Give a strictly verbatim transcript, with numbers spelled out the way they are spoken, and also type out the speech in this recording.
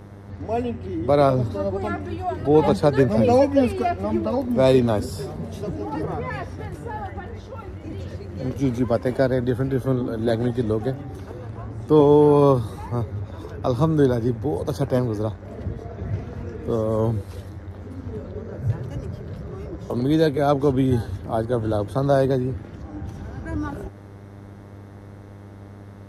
Маленький. Баран. बहुत अच्छा दिन था. Very nice. जी जी बातें कर रहे हैं, डिफरेंट डिफरेंट लैंग्वेज के लोग हैं. तो अल्हम्दुलिल्लाह जी बहुत अच्छा टाइम गुजरा. तो उम्मीद है कि आपको भी आज का व्लॉग पसंद आएगा जी.